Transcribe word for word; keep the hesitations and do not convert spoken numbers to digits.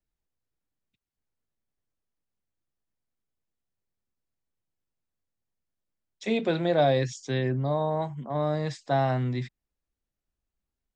Sí, pues mira, este, no, no es tan difícil.